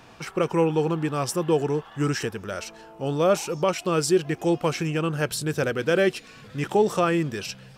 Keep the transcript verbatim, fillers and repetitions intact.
Baş prokurorluğunun binasına doğru yürüş ediblər. Onlar baş nazir Nikol Paşinyanın həbsini tələb edərək Nikol xaindir,